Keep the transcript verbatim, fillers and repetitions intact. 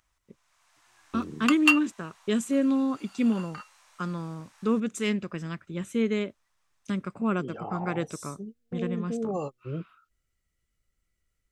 あ、あれ見ました。野生の生き物。あの、動物園とかじゃなくて野生で、なんかコアラいやとかカンガルーー、とかそ見られました。れは見